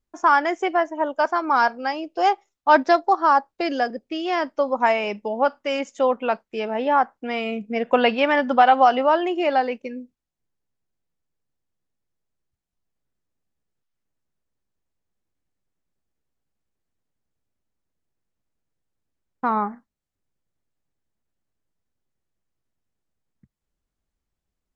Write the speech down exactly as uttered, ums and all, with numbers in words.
फंसाने सिर्फ ऐसे हल्का सा मारना ही तो है। और जब वो हाथ पे लगती है तो भाई बहुत तेज चोट लगती है भाई हाथ में, मेरे को लगी है। मैंने दोबारा वॉलीबॉल नहीं खेला लेकिन। हाँ।